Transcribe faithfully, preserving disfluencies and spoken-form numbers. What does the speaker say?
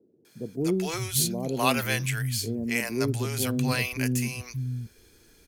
The Blues, a lot of, lot of injuries, and the Blues are playing a team